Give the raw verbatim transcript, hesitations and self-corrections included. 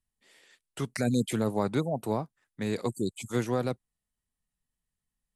Toute l'année, tu la vois devant toi, mais ok, tu veux jouer à la...